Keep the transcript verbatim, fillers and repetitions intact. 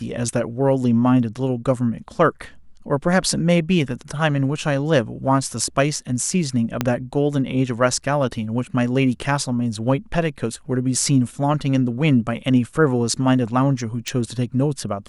as that worldly-minded little government clerk. Or perhaps it may be that the time in which I live wants the spice and seasoning of that golden age of rascality in which my Lady Castlemaine's white petticoats were to be seen flaunting in the wind by any frivolous-minded lounger who chose to take notes about